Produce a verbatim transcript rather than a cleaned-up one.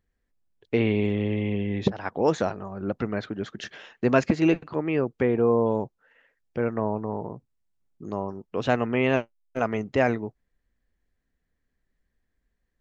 Eh, Zaragoza, no, es la primera vez que yo escucho. Además que sí le he comido, pero, pero no, no, no, o sea, no me viene a la mente algo.